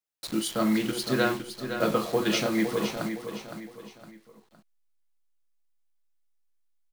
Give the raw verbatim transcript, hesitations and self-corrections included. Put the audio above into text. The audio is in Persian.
دوستان می‌دزدیدند و به خودشان می‌فروختند.